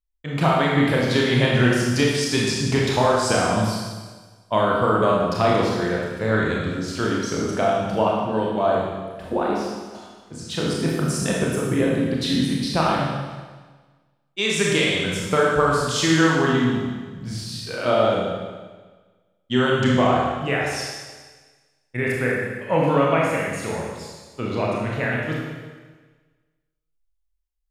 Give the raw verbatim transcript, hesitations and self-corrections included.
Incoming because Jimi Hendrix's distant guitar sounds are heard on the title screen at the very end of the stream, so it's gotten blocked worldwide twice, because it chose different snippets of the ending to choose each time. Is a game. It's a third-person shooter where you, uh, you're in Dubai. Yes. It has been overrun by sandstorms, so there's lots of mechanics with